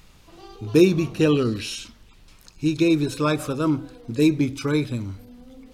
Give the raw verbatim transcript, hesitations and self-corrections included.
baby killers. He gave his life for them. They betrayed him.